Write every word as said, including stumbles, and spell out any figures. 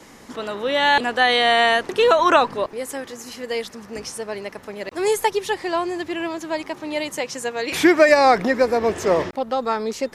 Imponowuje i nadaje takiego uroku. Ja cały czas mi się wydaje, że ten budynek się zawali na kaponierę. No on jest taki przechylony, dopiero remontowali kaponierę i co jak się zawali? Krzywe jak, nie wiadomo co. Podoba mi się.